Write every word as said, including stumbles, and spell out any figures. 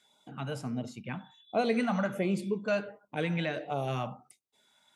അത് സന്ദർശിക്കാം. അതല്ലെങ്കിൽ നമ്മുടെ ഫേസ്ബുക്ക് അല്ലെങ്കിൽ